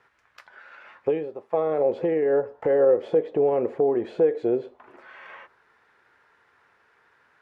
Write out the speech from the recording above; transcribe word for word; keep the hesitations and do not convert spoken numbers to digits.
These are the finals here, pair of sixty-one to forty-sixes.